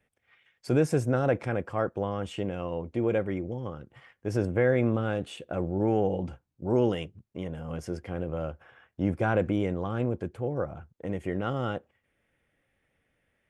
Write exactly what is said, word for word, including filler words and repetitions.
So this is not a kind of carte blanche, you know, do whatever you want. This is very much a ruled ruling, you know, this is kind of a, you've got to be in line with the Torah. And if you're not,